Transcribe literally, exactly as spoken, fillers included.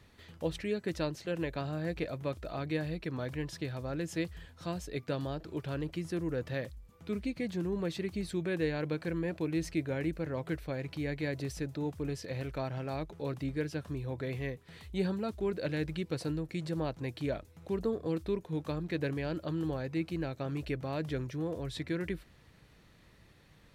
Austria के chancellor ने कहा है कि अब वक्त आ गया है कि माइग्रेंट्स के हवाले से खास इक़दामात उठाने की ज़रूरत है। तुर्की के जुनूब मशरिकी सूबे दयारबकर में पुलिस की गाड़ी पर रॉकेट फायर किया गया, जिससे दो पुलिस एहलकार हलाक और दीगर जख्मी हो गए हैं। ये हमला कुर्द अलहदगी पसंदों की जमात ने किया। कुर्दों और तुर्क हुकाम के दरमियान अमन मुआहदे की नाकामी के बाद जंगजुओं और सिक्योरिटी